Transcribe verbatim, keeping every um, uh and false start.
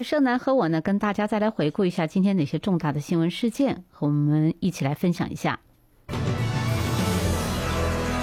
盛楠和我呢，跟大家再来回顾一下今天哪些重大的新闻事件，和我们一起来分享一下。